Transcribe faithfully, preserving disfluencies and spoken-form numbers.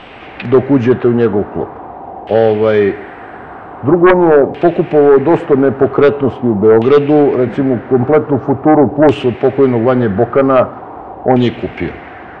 dok uđete u njegov klub. Ovaj, drugo, on je pokupovao dosta nepokretnosti u Beogradu, recimo kompletnu Futuru Plus od pokojnog Vanje Bokana, on je kupio.